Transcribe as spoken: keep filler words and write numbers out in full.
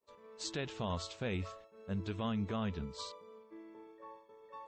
steadfast faith, and divine guidance.